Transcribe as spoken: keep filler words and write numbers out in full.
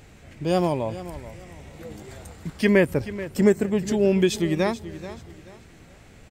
Bemalol. ikki metr. ikki metr o'lchov o'n besh ligidan.